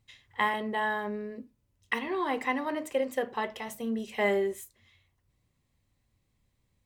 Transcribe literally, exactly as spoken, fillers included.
And um, I don't know, I kind of wanted to get into podcasting because